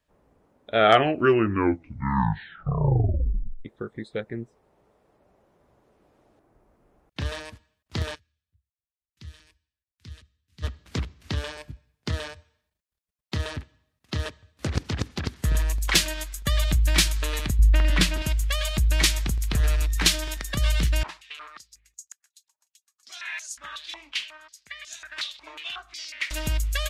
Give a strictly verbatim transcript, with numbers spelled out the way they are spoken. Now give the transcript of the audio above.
Uh, I don't really know what to do. Speak for a few seconds.